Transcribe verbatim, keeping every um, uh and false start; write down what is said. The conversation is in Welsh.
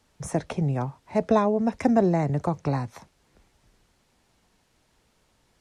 amser cinio heblaw am y cymylau yn y gogledd.